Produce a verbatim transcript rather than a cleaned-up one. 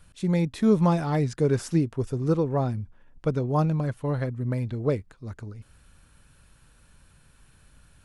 She made two of my eyes go to sleep with a little rhyme, but the one in my forehead remained awake, luckily.